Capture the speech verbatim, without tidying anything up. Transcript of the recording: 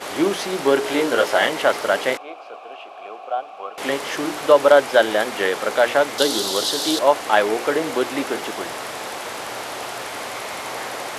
You see बर्कलीन रसायनशास्त्राचें एक सत्र शिकले उपरांत बर्कलेंत शुल्क दोबराद जाल्ल्यान जयप्रकाशाक द युनिव्हर्सिटी ऑफ आयवो कडेन बदली करची पडली.